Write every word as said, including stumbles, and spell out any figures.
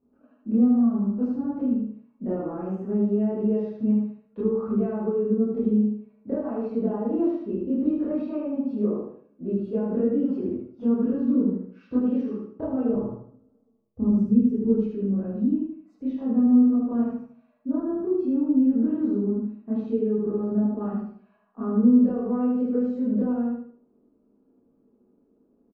Для мамы, посмотри. Давай свои орешки, трухлявые внутри. Давай сюда орешки и прекращай нытье. Ведь я грабитель, я грызун, что вижу, то мое. Ползли цепочкой муравьи, спеша домой попасть, но на пути у них грызун ощерил грозно пасть. А ну давайте-ка сюда.